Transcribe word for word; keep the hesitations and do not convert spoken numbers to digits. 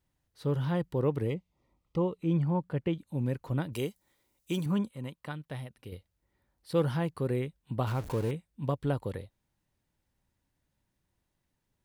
ᱥᱚᱨᱦᱟᱭ ᱯᱚᱨᱚᱵᱽ ᱨᱮ ᱛᱚ ᱤᱧᱦᱚᱸ ᱠᱟᱹᱴᱤᱡ ᱩᱢᱮᱨ ᱠᱷᱚᱱᱟᱜ ᱜᱮ ᱤᱧᱦᱚᱸᱧ ᱮᱱᱮᱡ ᱠᱟᱱ ᱛᱟᱦᱮᱸᱫ ᱜᱮ ᱥᱚᱨᱦᱟᱭ ᱠᱚᱨᱮ, ᱵᱟᱦᱟ ᱠᱚᱨᱮ, ᱵᱟᱯᱞᱟ ᱠᱚᱨᱮ᱾